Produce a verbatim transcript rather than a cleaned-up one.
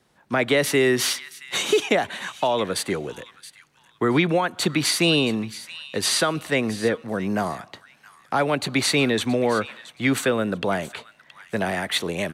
My guess is, yeah, all of us deal with it, where we want to be seen as something that we're not. I want to be seen as more you fill in the blank than I actually am.